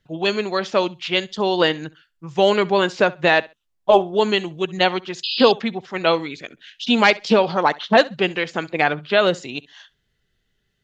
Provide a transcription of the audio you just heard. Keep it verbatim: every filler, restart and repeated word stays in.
women were so gentle and vulnerable and stuff that a woman would never just kill people for no reason. She might kill her like husband or something out of jealousy,